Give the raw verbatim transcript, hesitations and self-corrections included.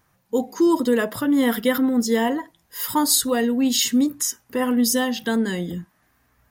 Au cours de la Première Guerre mondiale, François Louis Schmitt perd l'usage d'un œil.